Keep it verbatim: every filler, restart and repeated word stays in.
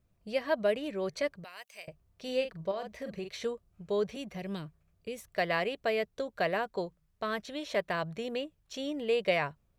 यह बड़ी रोचक बात है कि एक बौद्ध भिक्षु बोधिधर्मा इस कलारीपयत्तु कला को पाँचवीं शताब्दी में चीन ले गया।